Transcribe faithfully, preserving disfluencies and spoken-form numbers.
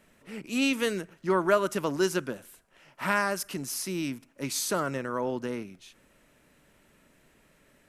Even your relative Elizabeth has conceived a son in her old age.